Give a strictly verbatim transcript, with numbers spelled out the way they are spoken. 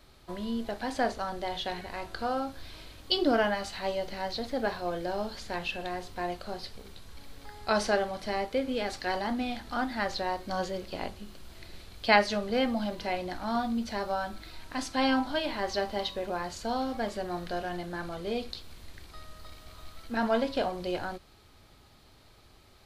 و پس از آن در شهر عکا، این دوران از حیات حضرت بهاءالله سرشار از برکات بود. آثار متعددی از قلم آن حضرت نازل گردید که از جمله مهمترین آن میتوان از پیام‌های حضرتش به رؤسا و زمامداران ممالک ممالک عمده آن